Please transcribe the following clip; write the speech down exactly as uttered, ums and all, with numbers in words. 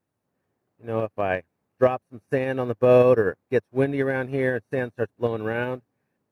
You know, if I drop some sand on the boat or it gets windy around here and sand starts blowing around,